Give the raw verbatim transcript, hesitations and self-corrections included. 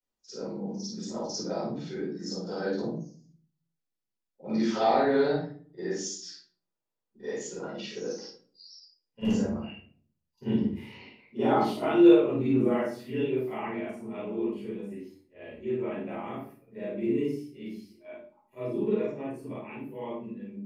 um uns ein bisschen aufzuwärmen für diese Unterhaltung. Und die Frage ist, wer ist denn eigentlich Philipp? Mhm. Ja, spannende und wie du sagst, schwierige Frage. Erstmal hallo und schön, dass ich äh, hier sein darf. Wer bin ich? Ich äh, versuche das mal zu beantworten im